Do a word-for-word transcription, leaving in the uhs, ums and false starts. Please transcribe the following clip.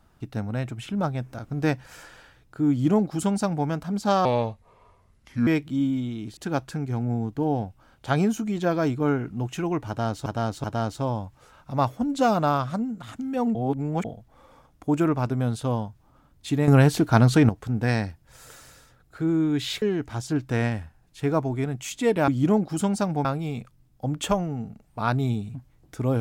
때문에 좀 실망했다. 근데 그 이론 구성상 보면 탐사 어. 기획 이 리스트 같은 경우도 장인수 기자가 이걸 녹취록을 받아서 받아서 받아서 아마 혼자나 한 한 명 보조를 받으면서 진행을 했을 가능성이 높은데 그 실 봤을 때 제가 보기에는 취재량 이론 구성상 보면이 엄청 많이 들어요.